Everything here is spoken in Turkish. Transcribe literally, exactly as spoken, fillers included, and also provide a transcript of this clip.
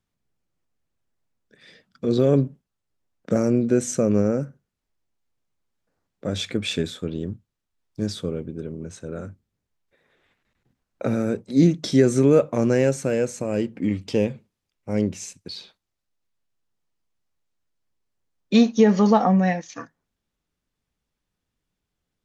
O zaman ben de sana başka bir şey sorayım. Ne sorabilirim mesela? Ee, ilk yazılı anayasaya sahip ülke hangisidir? İlk yazılı anayasa.